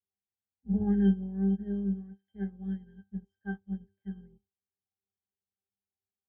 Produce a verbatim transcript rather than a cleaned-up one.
Born in Laurel Hill, North Carolina, in Scotland County.